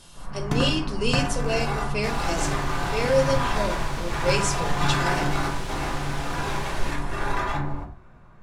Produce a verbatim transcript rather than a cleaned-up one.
A need leads away her fair cousin, fairer than her, more graceful in triumph.